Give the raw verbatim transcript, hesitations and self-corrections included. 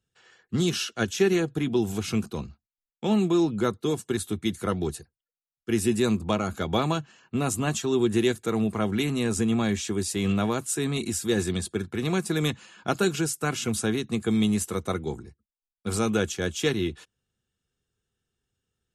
Ниш Ачарья прибыл в Вашингтон. Он был готов приступить к работе. Президент Барак Обама назначил его директором управления, занимающегося инновациями и связями с предпринимателями, а также старшим советником министра торговли. В задачи Ачарьи